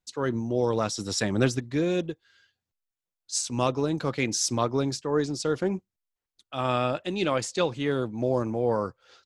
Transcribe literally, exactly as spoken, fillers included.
story more or less is the same. And there's the good smuggling, cocaine smuggling stories in surfing. Uh, and, you know, I still hear more and more